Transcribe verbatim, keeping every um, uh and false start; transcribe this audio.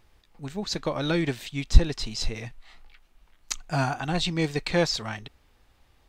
we've also got a load of utilities here, uh, and as you move the cursor around,